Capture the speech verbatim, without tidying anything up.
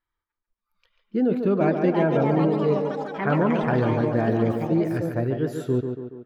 یه نکته رو باید بگم و اون اینه که تمام پیام‌های دریافتی از طریق صوت